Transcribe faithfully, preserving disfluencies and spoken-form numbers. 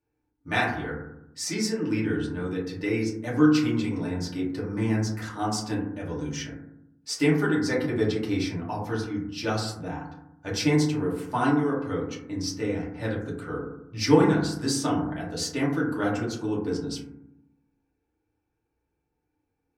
Matt here. Seasoned leaders know that today's ever-changing landscape demands constant evolution. Stanford Executive Education offers you just that, a chance to refine your approach and stay ahead of the curve. Join us this summer at the Stanford Graduate School of Business.